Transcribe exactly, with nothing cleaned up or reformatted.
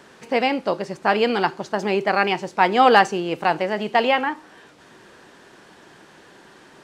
Este evento que se está viendo en las costas mediterráneas españolas y francesas y italianas